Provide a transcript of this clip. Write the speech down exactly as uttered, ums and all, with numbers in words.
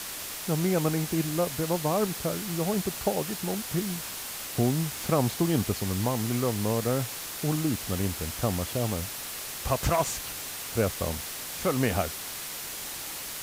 Jag menar inte illa, det var varmt här. Jag har inte tagit någonting. Hon framstod inte som en manlig lönnmördare och liknade inte en kammartjänare. Patrask, fräste han. Följ med här.